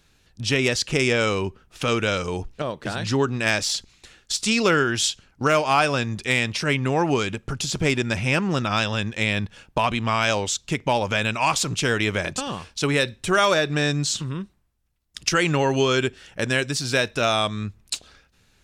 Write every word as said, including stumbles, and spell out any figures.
J S K O photo. Oh, okay. Jordan S. Steelers, Rel Island, and Trey Norwood participate in the Hamlin Island and Bobby Miles kickball event, an awesome charity event. Oh. So we had Terrell Edmonds, mm-hmm. Trey Norwood, and there. This is at um,